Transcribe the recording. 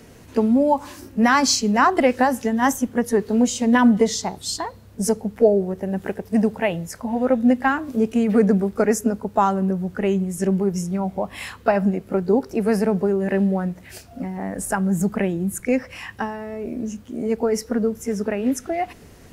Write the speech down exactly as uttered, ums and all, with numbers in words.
Тому наші надра якраз для нас і працюють, тому що нам дешевше закуповувати, наприклад, від українського виробника, який видобув корисну копалину в Україні, зробив з нього певний продукт, і ви зробили ремонт е, саме з українських, е, якоїсь продукції, з української.